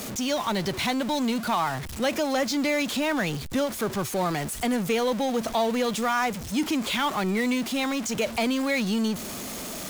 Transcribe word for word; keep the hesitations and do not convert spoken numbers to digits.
Deal on a dependable new car. Like a legendary Camry, built for performance and available with all-wheel drive, you can count on your new Camry to get anywhere you need.